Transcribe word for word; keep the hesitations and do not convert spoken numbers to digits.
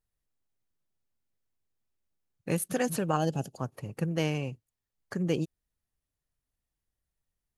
네, 스트레스를 많이 받을 것 같아. 근데, 근데 이,